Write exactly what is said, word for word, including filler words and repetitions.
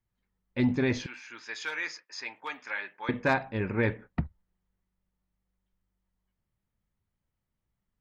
Entre sus sucesores se encuentra el poeta el Rev.